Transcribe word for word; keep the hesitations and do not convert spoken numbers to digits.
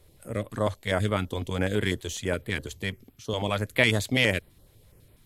rohkea, hyvän tuntuinen yritys ja tietysti suomalaiset keihäsmiehet